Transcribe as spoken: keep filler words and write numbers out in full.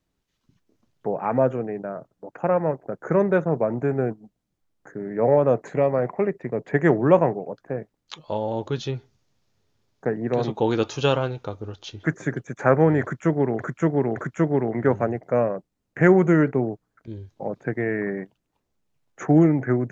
뭐 아마존이나 뭐 파라마운트나 그런 데서 만드는 그 영화나 드라마의 퀄리티가 되게 올라간 것 같아. 어, 그지. 그러니까 계속 이런 거기다 투자를 하니까 그렇지. 그치 그치 자본이 음, 그쪽으로 그쪽으로 그쪽으로 음, 옮겨가니까 배우들도 음. 어 되게 좋은 배우들